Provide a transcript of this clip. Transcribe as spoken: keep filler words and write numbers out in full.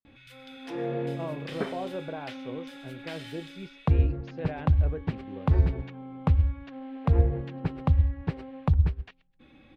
Els reposabraços, en cas d'existir, seran abatibles.